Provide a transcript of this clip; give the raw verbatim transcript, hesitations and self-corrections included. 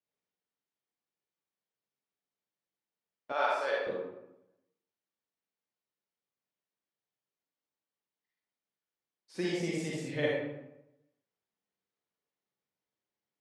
Ah, certo. Sim, sim, sim, sim. É.